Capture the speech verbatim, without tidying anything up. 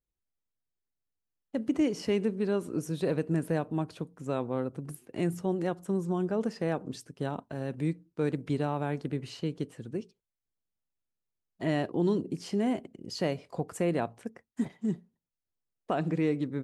Ya bir de şeyde biraz üzücü. Evet, meze yapmak çok güzel bu arada. Biz en son yaptığımız mangalda şey yapmıştık ya. E, büyük böyle biraver gibi bir şey getirdik. E, onun içine şey kokteyl yaptık. Sangria gibi